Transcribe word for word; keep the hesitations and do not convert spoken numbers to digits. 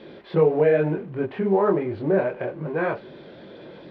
So when the two armies met at Manassas,